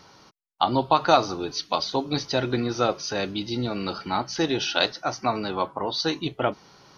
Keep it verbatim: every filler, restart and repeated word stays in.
Оно показывает способность Организации Объединенных Наций решать основные вопросы и проблемы.